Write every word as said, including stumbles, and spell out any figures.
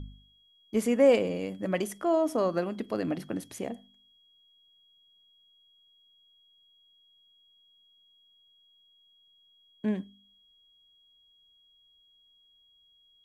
¿Y así de, de mariscos o de algún tipo de marisco en especial? Mm.